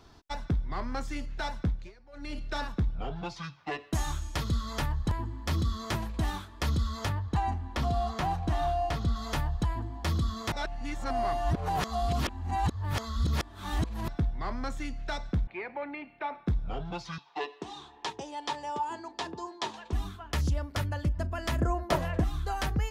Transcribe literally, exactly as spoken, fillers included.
Mamacita, qué bonita. Mamacita. Mamacita, qué bonita. Mamacita. Ella no le baja nunca tumba. Siempre anda lista para la rumba.